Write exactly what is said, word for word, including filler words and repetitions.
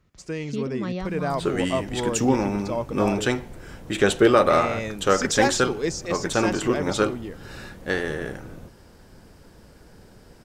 Så vi, vi skal ture nogle, nogle ting. Vi skal have spillere, der tør kan tænke selv og kan tage nogle beslutninger selv.